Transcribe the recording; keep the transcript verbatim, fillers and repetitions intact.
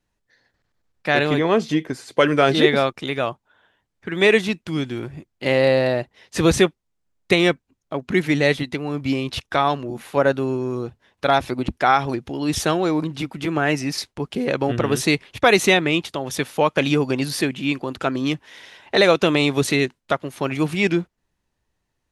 Eu Caramba, queria umas dicas. Você pode me dar umas que dicas? legal, que legal. Primeiro de tudo, é, se você tem a- o privilégio de ter um ambiente calmo, fora do tráfego de carro e poluição, eu indico demais isso, porque é bom para Uhum. você espairecer a mente, então você foca ali, organiza o seu dia enquanto caminha. É legal também você estar com fone de ouvido,